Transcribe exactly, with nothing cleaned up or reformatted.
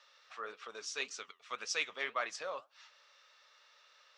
for for the sakes of for the sake of everybody's health.